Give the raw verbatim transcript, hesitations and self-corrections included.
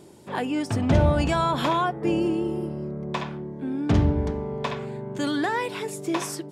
I used to know your heartbeat. Mm. The light has disappeared.